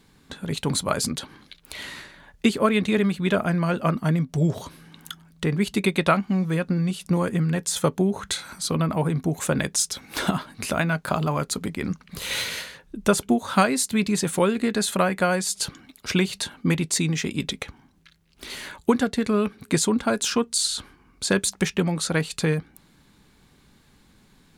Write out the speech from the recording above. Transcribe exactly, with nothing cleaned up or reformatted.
richtungsweisend. Ich orientiere mich wieder einmal an einem Buch. Denn wichtige Gedanken werden nicht nur im Netz verbucht, sondern auch im Buch vernetzt. Kleiner Karlauer zu Beginn. Das Buch heißt, wie diese Folge des Freigeist, schlicht medizinische Ethik. Untertitel Gesundheitsschutz, Selbstbestimmungsrechte,